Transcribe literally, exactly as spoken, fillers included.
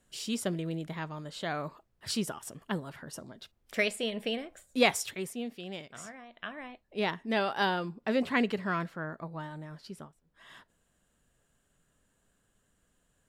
She's somebody we need to have on the show. She's awesome. I love her so much. Tracy in Phoenix? Yes, Tracy in Phoenix. All right, all right. Yeah, no, um, I've been trying to get her on for a while now. She's awesome.